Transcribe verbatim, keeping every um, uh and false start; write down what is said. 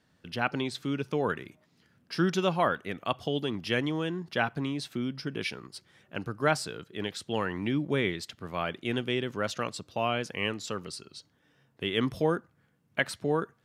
the Japanese Food Authority, true to the heart in upholding genuine Japanese food traditions, and progressive in exploring new ways to provide innovative restaurant supplies and services. They import, export,